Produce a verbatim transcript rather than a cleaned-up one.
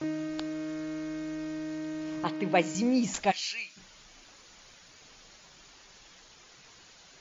А ты возьми и скажи.